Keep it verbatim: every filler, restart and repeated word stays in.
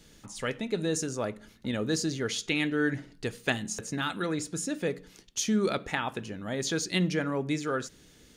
Right? Think of this as like, you know, this is your standard defense. It's not really specific to a pathogen, right? It's just in general, these are our